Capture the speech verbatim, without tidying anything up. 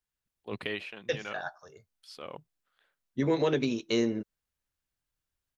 location, you know. Exactly. So you wouldn't want to be in